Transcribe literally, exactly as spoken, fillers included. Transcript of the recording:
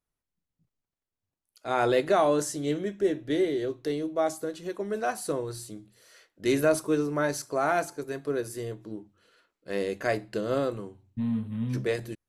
Ah, legal, assim, M P B eu tenho bastante recomendação, assim, desde as coisas mais clássicas, né, por exemplo, é, Caetano, Uhum. Gilberto